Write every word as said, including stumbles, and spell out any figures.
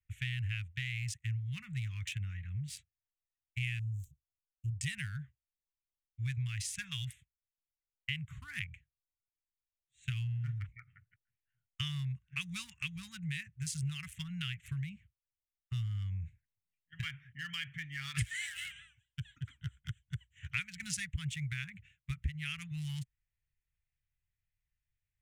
fan have bays, and one of the auction items is dinner with myself and Craig. So, um, I will I will admit this is not a fun night for me. Um, you're my you're my pinata. I was going to say punching bag, but pinata will also.